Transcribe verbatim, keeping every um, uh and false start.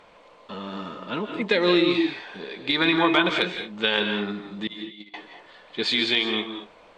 Uh, I don't think that really gave any more benefit than the just using